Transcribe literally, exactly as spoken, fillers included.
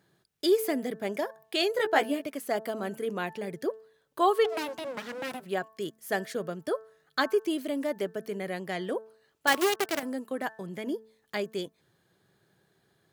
ఈ సందర్భంగా కేంద్ర పర్యాటక శాఖ మంత్రి మాట్లాడుతూ, కోవిడ్ నైంటీన్ మహమ్మారి వ్యాప్తి సంక్షోభంతో అతి తీవ్రంగా దెబ్బతిన్న రంగాల్లో పర్యాటక రంగం కూడా ఉందని, అయితే